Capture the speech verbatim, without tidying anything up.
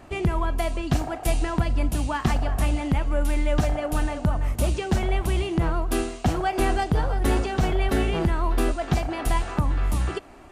You know what, baby, you would take me way into a higher plane and never really, really wanna go. Did you really, really know you would never go?